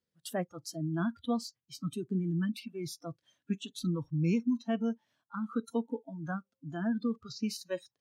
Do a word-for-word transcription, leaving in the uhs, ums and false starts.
Het feit dat zij naakt was, is natuurlijk een element geweest dat Richardson nog meer moet hebben aangetrokken, omdat daardoor precies werd